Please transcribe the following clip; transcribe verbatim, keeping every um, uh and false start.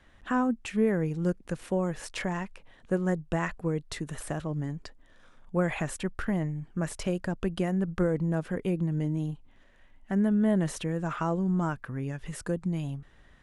How dreary looked the forest track that led backward to the settlement, where Hester Prynne must take up again the burden of her ignominy, and the minister the hollow mockery of his good name.